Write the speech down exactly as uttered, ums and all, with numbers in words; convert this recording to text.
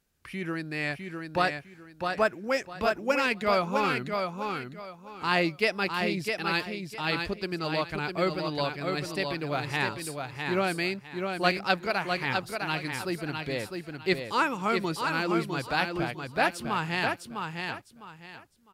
Computer in there, computer in but, there, but but when but, but when, when I go home, when I go home, I get my keys get and my I keys and I, I put them in the lock and I open the lock and I step into a house. You know what I mean? You know what I mean? Like I've got a like I've got and I can sleep in a bed. If I'm homeless and I lose my backpack, that's my house. That's my house.